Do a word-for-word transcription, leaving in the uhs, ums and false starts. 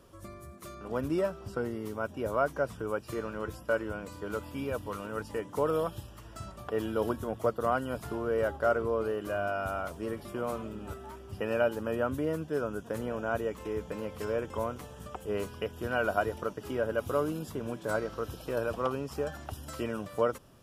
Buen día, soy Matías Vaca, soy bachiller universitario en Geología por la Universidad de Córdoba. En los últimos cuatro años estuve a cargo de la Dirección General de Medio Ambiente, donde tenía un área que tenía que ver con eh, gestionar las áreas protegidas de la provincia, y muchas áreas protegidas de la provincia tienen un fuerte